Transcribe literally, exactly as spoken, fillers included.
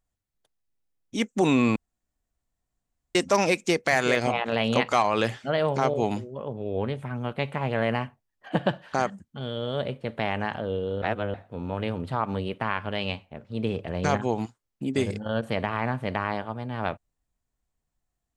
ญี่ปุ่นจะต้องเอ็กเจแปเอ็กเจแปนเลยครับนอะไรเงี้ยเก่าๆเลยก็เลยโอ้โหครับผมโอ้โหนี่ฟังก็ใกล้ๆกันเลยนะ ครับ เออเอ็กเจแปนนะเออแบบผมมองนี่ผมชอบมือกีตาร์เขาได้วยไงแบบฮิเดะอะไรอย่างเงี้ยเนาะครับผมนี่เออเดะเสียดายนะเสียดายเขาไม่น่าแบบ